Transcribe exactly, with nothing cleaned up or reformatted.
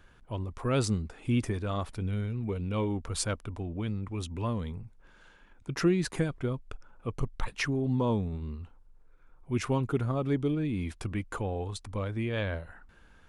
On the present heated afternoon, when no perceptible wind was blowing, the trees kept up a perpetual moan, which one could hardly believe to be caused by the air.